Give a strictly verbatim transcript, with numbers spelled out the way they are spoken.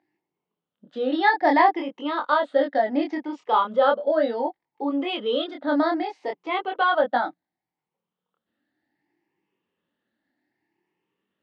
जेह्ड़ियां कलाकृतियां हासल करने च तुस कामयाब होए ओ, उं'दे रेंज थमां में सच्चैं प्रभावत आं।